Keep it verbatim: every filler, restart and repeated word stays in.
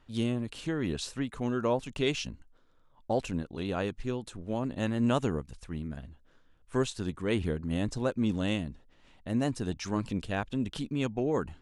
began a curious three-cornered altercation. Alternately, I appealed to one and another of the three men, first to the gray-haired man to let me land, and then to the drunken captain to keep me aboard.